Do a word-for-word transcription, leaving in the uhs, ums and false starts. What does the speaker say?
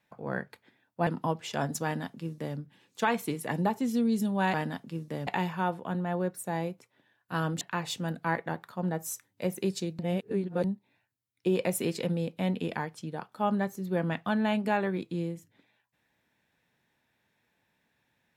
work? Why options? Why not give them choices? And that is the reason why I not give them. I have on my website, um, ashman art dot com. That's S H A A S H M A N A R T dot com. That is where my online gallery is.